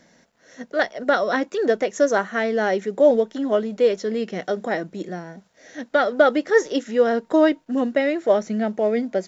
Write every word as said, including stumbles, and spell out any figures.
like but I think the taxes are high lah if you go on working holiday actually you can earn quite a bit lah but but because if you are going comparing for a singaporean